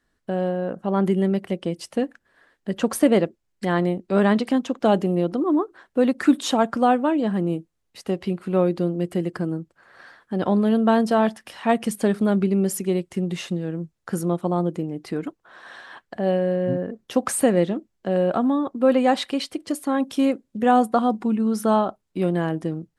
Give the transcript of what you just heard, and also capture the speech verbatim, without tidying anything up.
e, falan dinlemekle geçti. E, çok severim. Yani öğrenciyken çok daha dinliyordum ama böyle kült şarkılar var ya hani işte Pink Floyd'un, Metallica'nın. Hani onların bence artık herkes tarafından bilinmesi gerektiğini düşünüyorum. Kızıma falan da dinletiyorum. E, çok severim. E, ama böyle yaş geçtikçe sanki biraz daha blues'a yöneldim.